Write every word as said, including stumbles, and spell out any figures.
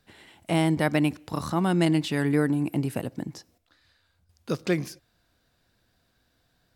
En daar ben ik programmamanager Learning and Development. Dat klinkt